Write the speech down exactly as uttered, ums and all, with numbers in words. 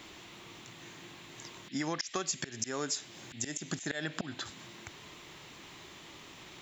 И вот что теперь делать? Дети потеряли пульт.